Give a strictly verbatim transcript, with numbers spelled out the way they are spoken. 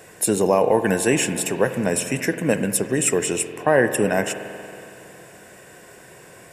This allow organizations to recognize future commitments of resources prior to an actual